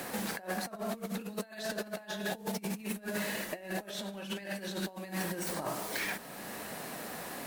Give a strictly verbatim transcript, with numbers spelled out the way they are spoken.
Gostava por perguntar esta vantagem competitiva, quais são as metas atualmente da SOAL?